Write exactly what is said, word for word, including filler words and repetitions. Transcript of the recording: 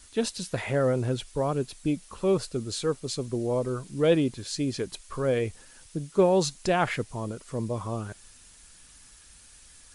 Just as the heron has brought its beak close to the surface of the water, ready to seize its prey, the gulls dash upon it from behind.